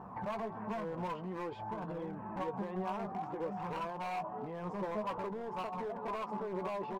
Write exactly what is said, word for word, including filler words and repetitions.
możliwość jedzenia z tego chleba, mięso. To nie jest takie proste, wydaje się,